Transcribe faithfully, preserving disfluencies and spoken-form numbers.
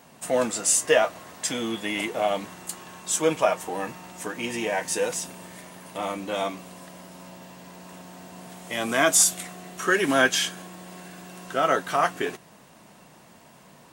forms a step to the um, swim platform for easy access, and um, and that's pretty much got our cockpit.